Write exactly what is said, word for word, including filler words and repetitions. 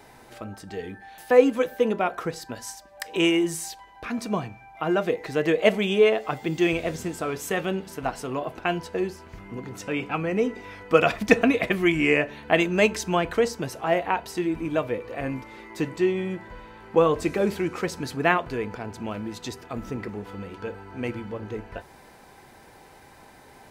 fun to do. Favourite thing about Christmas is pantomime. I love it because I do it every year. I've been doing it ever since I was seven, so that's a lot of pantos. I'm not going to tell you how many, but I've done it every year and it makes my Christmas. I absolutely love it. And to do, well, to go through Christmas without doing pantomime is just unthinkable for me, but maybe one day.